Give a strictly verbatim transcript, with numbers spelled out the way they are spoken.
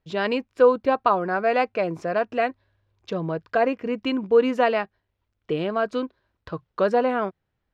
ज्यांनी चवथ्या पांवणावेल्या कॅन्सरांतल्यान चमत्कारीक रितीन बरीं जाल्या तें वाचून थक्क जालें हांव.